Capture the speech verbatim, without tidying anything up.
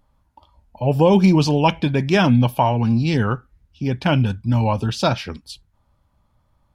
Although he was elected again the following year, he attended no other sessions.